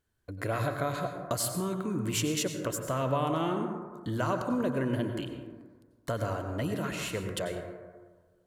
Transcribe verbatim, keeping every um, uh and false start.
ग्राहकाः अस्माकं विशेषप्रस्तावानां लाभं न गृह्णन्ति तदा नैराश्यं जायते।